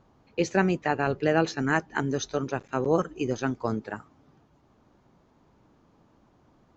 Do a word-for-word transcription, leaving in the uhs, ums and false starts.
És tramitada al ple del Senat amb dos torns a favor i dos en contra.